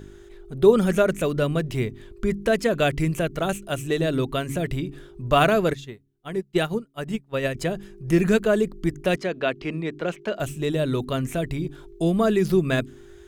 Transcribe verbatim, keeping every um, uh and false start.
दोन हजार चौदा मध्ये पित्ताच्या गाठींचा त्रास असलेल्या लोकांसाठी बारा वर्षे आणि त्याहून अधिक वयाच्या दीर्घकालिक पित्ताच्या गाठींनी त्रस्त असलेल्या लोकांसाठी ओमालिझुमॅब